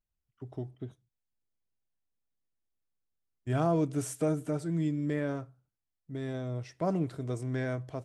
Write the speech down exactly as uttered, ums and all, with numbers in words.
Du guckst. Ja, aber das, da, da ist irgendwie mehr, mehr Spannung drin, da sind mehr Part